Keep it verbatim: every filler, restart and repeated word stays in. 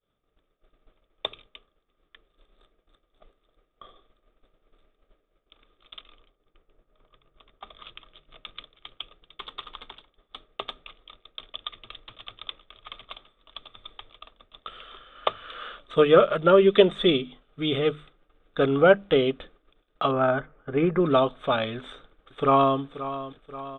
So yeah, now you can see we have converted our redo log files from from from